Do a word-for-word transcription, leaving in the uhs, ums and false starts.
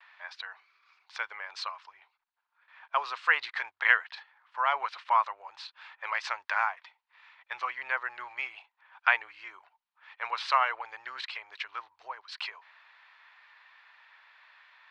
Master, said the man softly. I was afraid you couldn't bear it, for I was a father once, and my son died. And though you never knew me, I knew you, and was sorry when the news came that your little boy was killed.